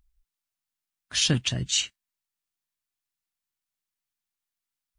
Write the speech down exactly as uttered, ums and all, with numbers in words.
Krzyczeć.